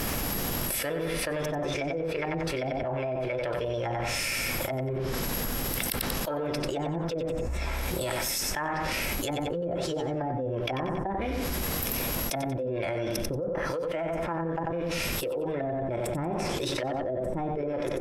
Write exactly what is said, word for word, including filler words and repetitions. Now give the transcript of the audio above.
fünfundzwanzig vielleicht, vielleicht auch mehr, vielleicht auch weniger. Ähm, und ihr habt jetzt, ja, Start, ihr habt hier einmal den Gas-Button, dann den ähm, Rück- Rückwärtsfahren-Button, hier oben läuft der Zeit, ich glaube, Zeitlimit ist